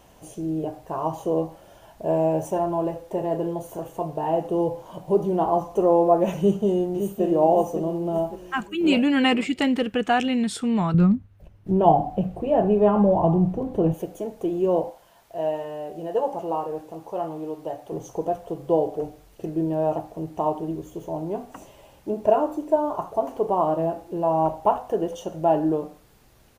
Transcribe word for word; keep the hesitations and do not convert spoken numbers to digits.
sì, a caso, eh, se erano lettere del nostro alfabeto o di un altro magari misterioso, non... Ah, quindi lui non è riuscito a interpretarli in nessun modo? No, e qui arriviamo ad un punto che effettivamente io eh, gliene devo parlare perché ancora non gliel'ho detto, l'ho scoperto dopo che lui mi aveva raccontato di questo sogno. In pratica, a quanto pare, la parte del cervello